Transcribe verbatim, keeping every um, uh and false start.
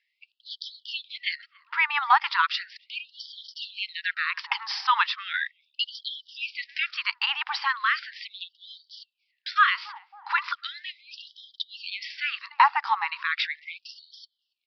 Premium luggage options, leather bags, and so much more. fifty to eighty percent less than similar brands. Plus, Quint's only worth you save in ethical manufacturing practices.